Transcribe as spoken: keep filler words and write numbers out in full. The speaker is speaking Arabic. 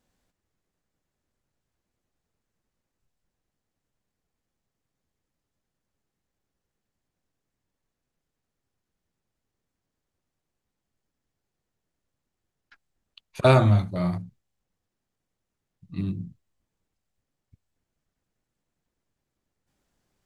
فاهمك اه. مم.